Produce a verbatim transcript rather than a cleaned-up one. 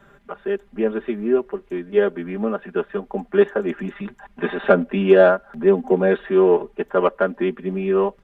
va a ser bien recibido porque hoy día vivimos una situación compleja, difícil, de cesantía, de un comercio que está bastante deprimido.